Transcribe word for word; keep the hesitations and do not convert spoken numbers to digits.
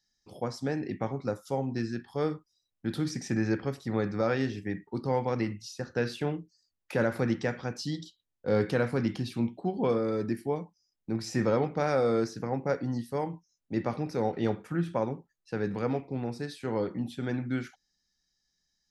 trois semaines. Et par contre, la forme des épreuves, le truc, c'est que c'est des épreuves qui vont être variées. Je vais autant avoir des dissertations qu'à la fois des cas pratiques, euh, qu'à la fois des questions de cours, euh, des fois. Donc, c'est vraiment pas, euh, c'est vraiment pas uniforme. Mais par contre, en- et en plus, pardon, ça va être vraiment condensé sur euh, une semaine ou deux.